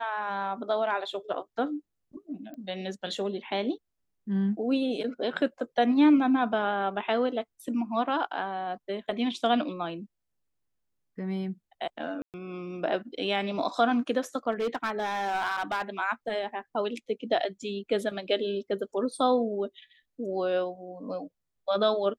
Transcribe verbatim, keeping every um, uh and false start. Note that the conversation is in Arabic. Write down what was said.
بدور على شغل أفضل بالنسبة لشغلي الحالي. مم. والخطة التانية إن أنا ب- بحاول أكتسب مهارة آه، تخليني أشتغل أونلاين. تمام. أم، بقى- يعني مؤخرا كده استقريت على بعد ما قعدت حاولت كده أدي كذا مجال كذا فرصة و... و... و- وأدور